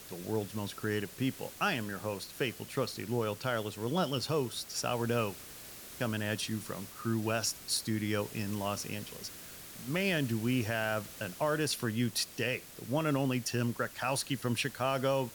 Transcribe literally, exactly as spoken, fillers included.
the world's most creative people. I am your host, faithful, trusty, loyal, tireless, relentless host, Sourdough, coming at you from Crew West Studio in Los Angeles. Man, do we have an artist for you today. The one and only Tim Grakowski from Chicago.